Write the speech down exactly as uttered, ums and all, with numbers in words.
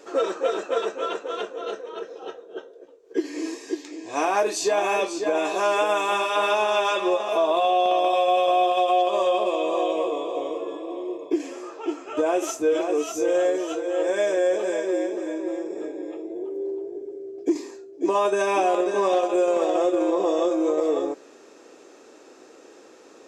هر شب دهم دست حسین مادر مادر